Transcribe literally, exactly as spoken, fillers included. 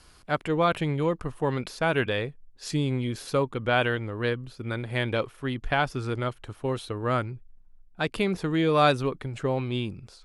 After watching your performance Saturday, seeing you soak a batter in the ribs and then hand out free passes enough to force a run, I came to realize what control means.